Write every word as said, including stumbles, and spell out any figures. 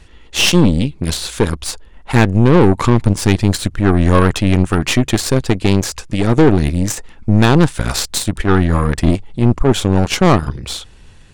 She, Miss Phipps, had no compensating superiority in virtue to set against the other lady's manifest superiority in personal charms.